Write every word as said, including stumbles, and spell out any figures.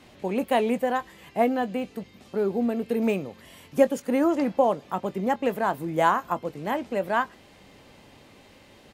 πολύ καλύτερα έναντι του προηγούμενου τριμήνου. Για τους κρυούς λοιπόν, από τη μια πλευρά δουλειά, από την άλλη πλευρά